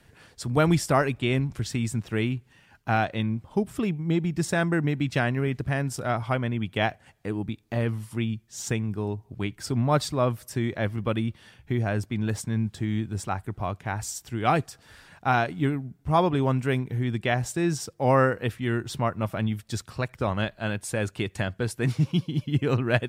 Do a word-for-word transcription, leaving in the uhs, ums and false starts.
So when we start again for season three, uh, in hopefully maybe December, maybe January, it depends uh, how many we get, it will be every single week. So much love to everybody who has been listening to the Slacker podcasts throughout. Uh, you're probably wondering who the guest is, or if you're smart enough and you've just clicked on it and it says Kate Tempest, then you already